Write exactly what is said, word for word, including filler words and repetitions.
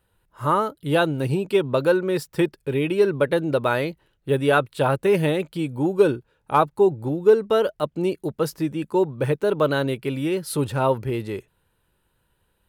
हाँ या नहीं के बगल में स्थित रेडियल बटन दबाएँ यदि आप चाहते हैं कि गूगल आपको गूगल पर अपनी उपस्थिति को बेहतर बनाने के लिए सुझाव भेजे।